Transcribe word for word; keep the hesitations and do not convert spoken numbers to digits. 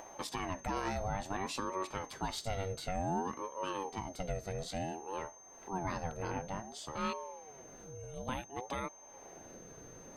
a stand-up guy who wears red suiters got thrusted into uh, to do things he uh, would rather not have done, so I like with that.